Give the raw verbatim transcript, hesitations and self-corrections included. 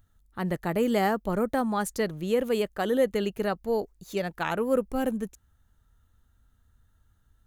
அந்த கடையில பரோட்டா மாஸ்டர் வியர்வைய கல்லுல தெளிக்கிறப்போ எனக்கு அருவருப்பா இருந்துச்சு.